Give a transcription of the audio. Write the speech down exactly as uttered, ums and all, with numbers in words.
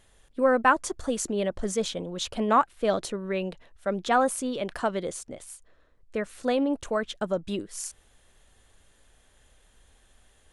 You are about to place me in a position which cannot fail to wring from jealousy and covetousness, their flaming torch of abuse.